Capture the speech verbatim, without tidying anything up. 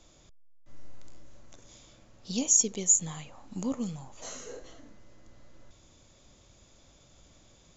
я себе знаю бурунов